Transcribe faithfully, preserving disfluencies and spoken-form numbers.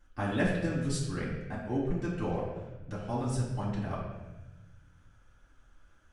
I left them whispering and opened the door that Hollis had pointed out.